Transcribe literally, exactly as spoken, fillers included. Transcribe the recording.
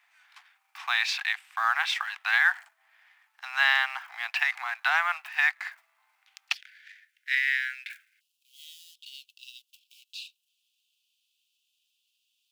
place a furnace right there. And then I'm going to take my diamond pick and